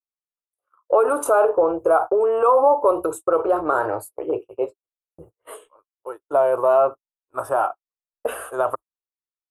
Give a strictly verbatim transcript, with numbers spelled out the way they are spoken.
O luchar contra un lobo con tus propias manos. Oye, ¿qué es? La verdad, o sea, la